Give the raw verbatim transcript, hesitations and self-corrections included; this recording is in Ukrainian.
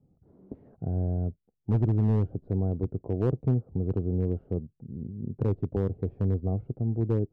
Ми зрозуміли, що це має бути коворкінг, ми зрозуміли, що третій поверх я ще не знав, що там буде.